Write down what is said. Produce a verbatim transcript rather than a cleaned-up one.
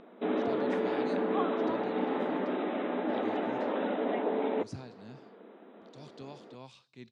Standortfrage. Standortantwort. Ja, geht gut. Muss halt, ne? Doch, doch, doch. Geht